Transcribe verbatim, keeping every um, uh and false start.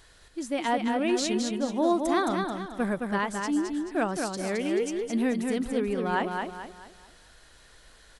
is the admiration of the whole town for her fasting, her austerity, and her exemplary life.